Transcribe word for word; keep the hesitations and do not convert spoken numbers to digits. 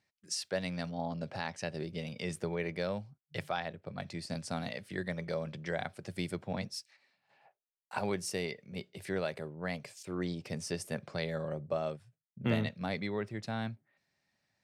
spending them all on the packs at the beginning is the way to go. If I had to put my two cents on it, if you're going to go into draft with the FIFA points, I would say if you're like a rank three consistent player or above, mm. then it might be worth your time.